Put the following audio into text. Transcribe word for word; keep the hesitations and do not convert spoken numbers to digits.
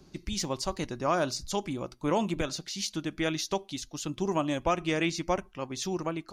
piisavalt sagedad ja ajaliselt sobivad. Kui rongi peal saaks istuda Bialystokis, kus on turvaline pargi- ja reisiparkla või suur valik